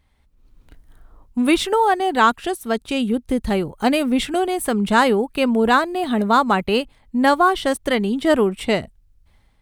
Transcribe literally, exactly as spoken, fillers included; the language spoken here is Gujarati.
વિષ્ણુ અને રાક્ષસ વચ્ચે યુદ્ધ થયું અને વિષ્ણુને સમજાયું કે મુરાનને હણવા માટે નવા શસ્ત્રની જરૂર છે.